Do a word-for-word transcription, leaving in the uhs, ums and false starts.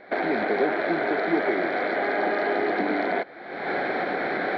ciento dos punto siete.